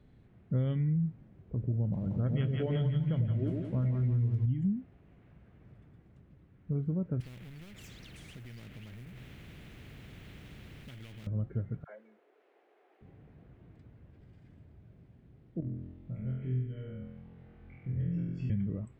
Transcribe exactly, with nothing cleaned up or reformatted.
Ähm, dann gucken wir mal. Wir hatten ja vorne hinterm Hof, waren wir so Wiesen. Oder sowas. Da gehen wir einfach mal hin. Dann glauben wir einfach mal Köpfe rein. Oh, da ist äh, sogar.